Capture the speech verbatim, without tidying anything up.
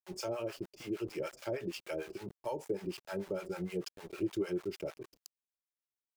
und zahlreiche Tiere, die als heilig galten, aufwendig einbalsamiert und rituell bestattet.